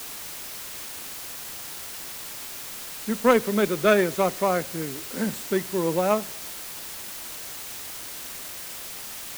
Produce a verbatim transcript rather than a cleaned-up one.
You pray for me today as I try to speak for a while.